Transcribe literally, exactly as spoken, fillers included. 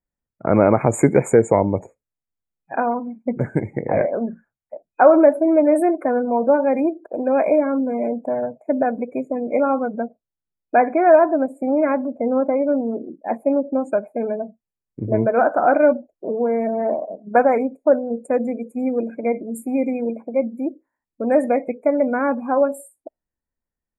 انا انا حسيت احساسه عامه. اه. اول ما الفيلم نزل كان الموضوع غريب، اللي هو ايه يا عم انت بتحب ابلكيشن ايه العبط ده. بعد كده بعد ما السنين عدت، ان هو تقريبا ألفين واتناشر الفيلم ده، لما مهم. الوقت قرب وبدأ يدخل تشات جي بي تي والحاجات وسيري والحاجات دي، والناس بقت تتكلم معاها بهوس،